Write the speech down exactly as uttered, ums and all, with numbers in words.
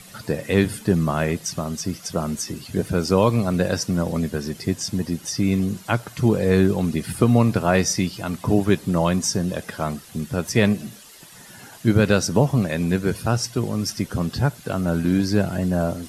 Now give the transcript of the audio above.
Der elfte Mai zweitausendzwanzig. Wir versorgen an der Essener Universitätsmedizin aktuell um die fünfunddreißig an Covid neunzehn erkrankten Patienten. Über das Wochenende befasste uns die Kontaktanalyse einer